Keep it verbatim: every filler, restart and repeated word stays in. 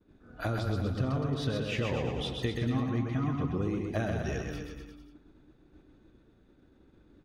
As the Vitali set shows, it cannot be countably additive.